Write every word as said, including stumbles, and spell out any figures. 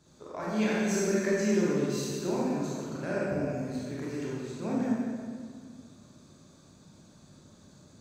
Они, они забаррикадировались в доме, насколько да, я помню, они забаррикадировались в доме.